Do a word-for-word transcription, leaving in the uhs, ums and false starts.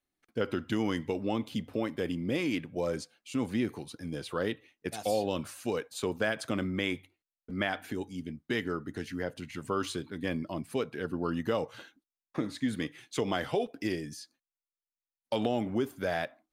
that they're doing. But one key point that he made was there's no vehicles in this, right? It's yes. all on foot. So that's going to make the map feel even bigger because you have to traverse it again on foot everywhere you go. Excuse me. So my hope is, along with that,